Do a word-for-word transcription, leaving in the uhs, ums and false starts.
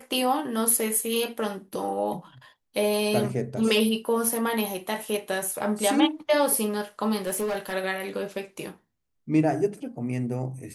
activo. No sé si de pronto eh, en Tarjetas. México se maneja tarjetas Sí, ampliamente o si nos recomiendas igual cargar algo de efectivo. mira, yo te recomiendo